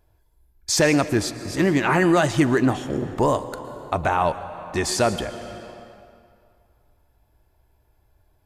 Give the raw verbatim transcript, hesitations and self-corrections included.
setting up this, this interview, and I didn't realize he had written a whole book about this subject.